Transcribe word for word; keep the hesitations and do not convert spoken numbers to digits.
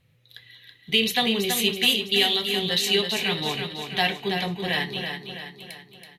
Dins del municipi hi ha la Fundació Per Ramon, d'art contemporani.